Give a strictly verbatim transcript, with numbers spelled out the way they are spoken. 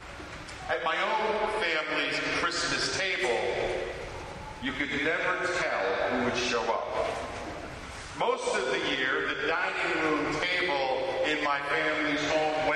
At my own family's Christmas table, you could never tell who would show up. Most of the year, the dining room table in my family's home